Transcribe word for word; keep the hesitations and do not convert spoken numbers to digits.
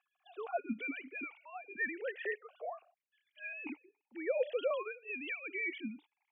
so hasn't been identified in any way, shape, or form. And we also know that in the allegations,